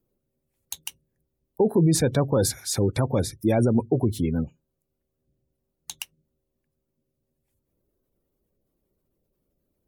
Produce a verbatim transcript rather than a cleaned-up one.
Uku bisa takwas sau takwas ya zama uku kenan.